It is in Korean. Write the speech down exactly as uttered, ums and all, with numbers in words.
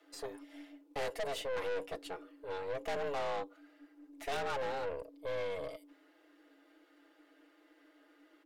있어요. 네, 들으시고 많이 느꼈죠. 어, 일단은 뭐 드라마는 예,